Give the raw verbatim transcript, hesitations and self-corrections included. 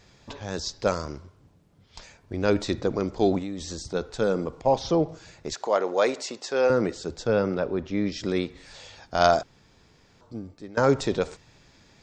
has done. We noted that when Paul uses the term apostle, it's quite a weighty term. It's a term that would usually uh, denoted a